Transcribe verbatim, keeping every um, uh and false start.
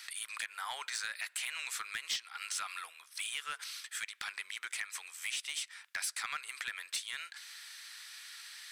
eben genau diese Erkennung von Menschenansammlungen wäre für die Pandemiebekämpfung wichtig. Das kann man implementieren.